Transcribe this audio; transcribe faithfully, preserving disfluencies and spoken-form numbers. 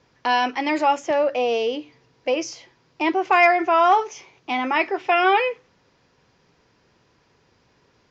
Um, and there's also a bass amplifier involved and a microphone.